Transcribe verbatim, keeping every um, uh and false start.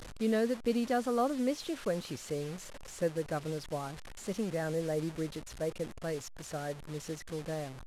"You know that Biddy does a lot of mischief when she sings," said the governor's wife, sitting down in Lady Bridget's vacant place beside Missus Gildea.